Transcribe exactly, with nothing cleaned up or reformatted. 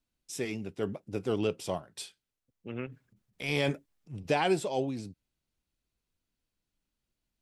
saying that their that their lips aren't. Mm-hmm. And that is always